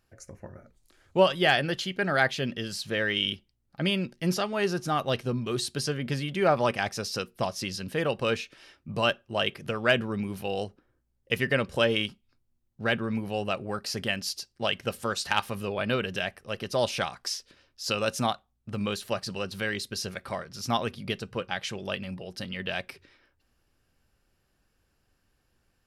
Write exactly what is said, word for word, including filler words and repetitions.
Excellent format. Well, yeah, and the cheap interaction is very... I mean, in some ways, it's not like the most specific because you do have like access to Thoughtseize and Fatal Push, but like the red removal, if you're going to play red removal that works against like the first half of the Winota deck, like it's all shocks. So that's not the most flexible. It's very specific cards. It's not like you get to put actual Lightning Bolt in your deck.